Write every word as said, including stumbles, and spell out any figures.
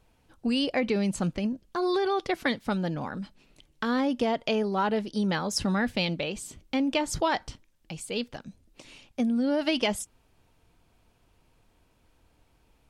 We are doing something a little different from the norm. I get a lot of emails from our fan base, and guess what? I save them. In lieu of a guest